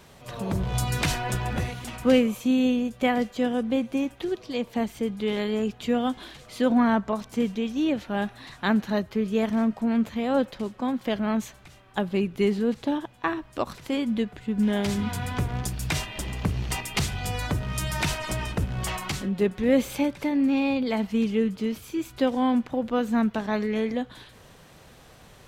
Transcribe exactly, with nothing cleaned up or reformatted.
Poésie, littérature, B D, toutes les facettes de la lecture seront à portée de livres, entre ateliers, rencontres et autres conférences avec des auteurs à portée de plume. Depuis cette année, la ville de Sisteron propose en parallèle